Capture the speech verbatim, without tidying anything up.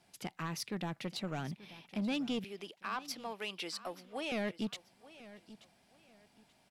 to ask your doctor to run, and then give you the optimal ranges of where each